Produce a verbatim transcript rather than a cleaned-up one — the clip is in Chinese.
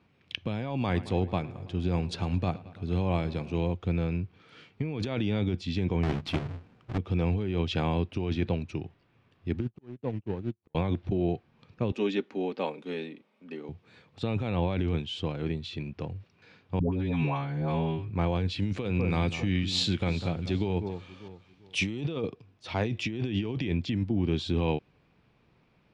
本来要买走板啊，就是那种长板，可是后来想说，可能因为我家离那个极限公园近，我可能会有想要做一些动作，也不是做一些动作，就走那个坡，要有做一些坡道，你可以溜。我上次看到我还溜很帅，有点心动。然后我就买，然后买完兴奋拿去试看看，结果觉得才觉得有点进步的时候，